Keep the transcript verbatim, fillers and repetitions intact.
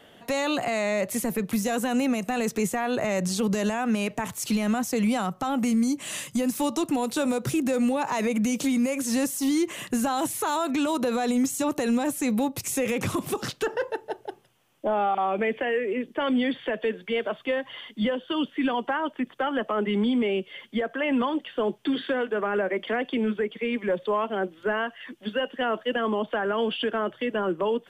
Euh, ça fait plusieurs années maintenant le spécial euh, du jour de l'an, mais particulièrement celui en pandémie. Il y a une photo que mon chum a pris de moi avec des Kleenex. Je suis en sanglots devant l'émission tellement c'est beau puis que c'est réconfortant. Ah, ben ça, tant mieux si ça fait du bien, parce que il y a ça aussi, l'on parle, tu sais, tu parles de la pandémie, mais il y a plein de monde qui sont tout seuls devant leur écran, qui nous écrivent le soir en disant « Vous êtes rentrés dans mon salon, je suis rentré dans le vôtre ».